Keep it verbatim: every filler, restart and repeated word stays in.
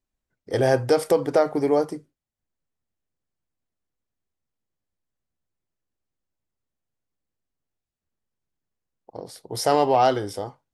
الهداف طب بتاعكوا دلوقتي؟ خلاص، أسامة أبو علي صح؟